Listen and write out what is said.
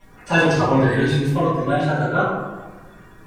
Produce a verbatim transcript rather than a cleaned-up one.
사실 저번에 이런 식으로 서로 대화하다가